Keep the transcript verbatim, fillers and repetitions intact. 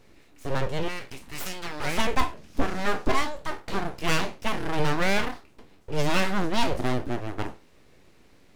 Se mantiene, está siendo planta por lo pronto porque hay que renovar los largos dentro del programa.